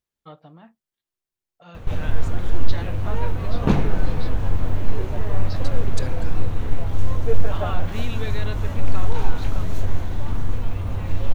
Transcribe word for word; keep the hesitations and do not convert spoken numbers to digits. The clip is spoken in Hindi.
रहा था मैं चरखा करके हाँ रील वगैरह पे भी काफी उसका